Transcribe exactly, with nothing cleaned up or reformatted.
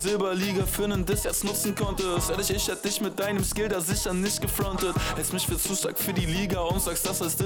Silberliga für nen Diss jetzt nutzen konntest. Ehrlich, ich hätte dich mit deinem Skill da sicher nicht gefrontet. Hältst mich für zu stark für die Liga und sagst das als